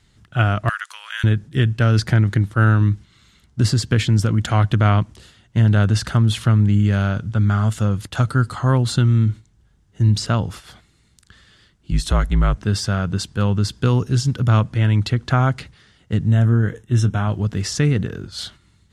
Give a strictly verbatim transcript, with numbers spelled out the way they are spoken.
uh, article, and it, it does kind of confirm the suspicions that we talked about. And uh, this comes from the uh, the mouth of Tucker Carlson himself. He's talking about this uh, this bill. This bill isn't about banning TikTok. It never is about what they say it is.